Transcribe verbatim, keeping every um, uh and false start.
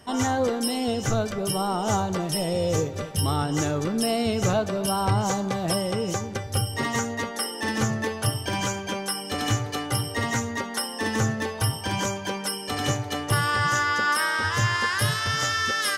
मानव में भगवान है, मानव में भगवान है।